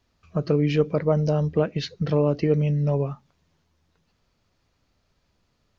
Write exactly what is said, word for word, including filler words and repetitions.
La televisió per banda ampla és relativament nova.